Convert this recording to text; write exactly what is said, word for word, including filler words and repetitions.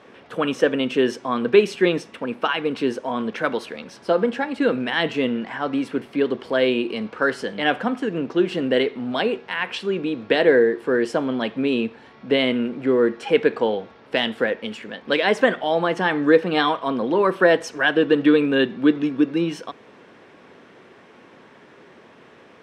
twenty-seven inches on the bass strings, twenty-five inches on the treble strings. So I've been trying to imagine how these would feel to play in person, and I've come to the conclusion that it might actually be better for someone like me than your typical fan fret instrument. Like, I spent all my time riffing out on the lower frets rather than doing the widdly widdlies